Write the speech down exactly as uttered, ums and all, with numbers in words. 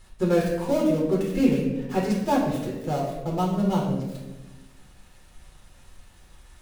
The most cordial good feeling had established itself among the mothers.